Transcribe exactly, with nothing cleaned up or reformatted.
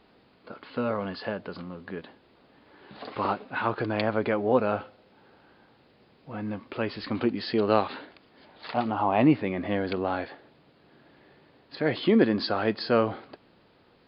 That fur on his head doesn't look good. But how can they ever get water when the place is completely sealed off? I don't know how anything in here is alive. It's very humid inside, so